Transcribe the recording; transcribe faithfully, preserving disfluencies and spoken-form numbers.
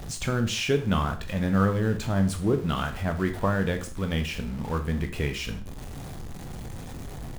These terms should not, and in earlier times would not, have required explanation or vindication.